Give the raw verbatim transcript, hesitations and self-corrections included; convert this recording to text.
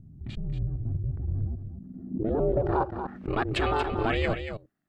మధ్యమ మరియు